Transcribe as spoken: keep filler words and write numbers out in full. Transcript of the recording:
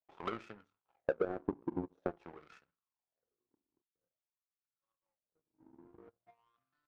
Solution: adapted to each situation.